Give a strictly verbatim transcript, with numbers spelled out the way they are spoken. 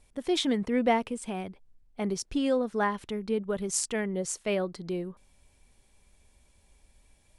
The fisherman threw back his head, and his peal of laughter did what his sternness failed to do.